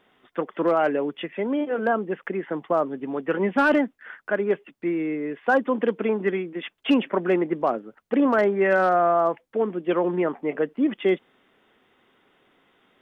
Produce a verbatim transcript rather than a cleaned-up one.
structurale U C F M, le-am descris în planul de modernizare, care este pe site-ul întreprinderii, deci cinci probleme de bază. Prima e fondul de rulment negativ, ceea